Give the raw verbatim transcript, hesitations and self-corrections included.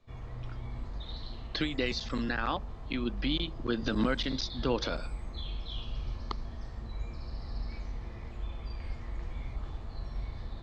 Three days from now, you would be with the merchant's daughter.